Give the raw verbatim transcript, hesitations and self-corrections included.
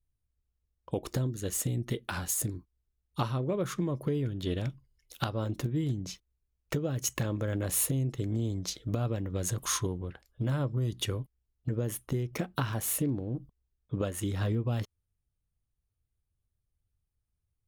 okutambuza sente aha simu. Ahabwa abashuma kweyongyera, abantu bingi tibakitambura na sente nyingi baba nibaza kushobora, nahabwekyo nibaziteeka aha simu bazihayo ba